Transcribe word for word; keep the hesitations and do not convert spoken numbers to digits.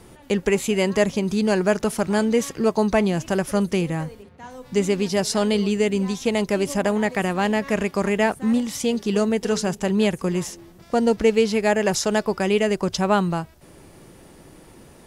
El presidente argentino Alberto Fernández lo acompañó hasta la frontera. Desde Villazón, el líder indígena encabezará una caravana que recorrerá mil cien kilómetros hasta el miércoles, cuando prevé llegar a la zona cocalera de Cochabamba,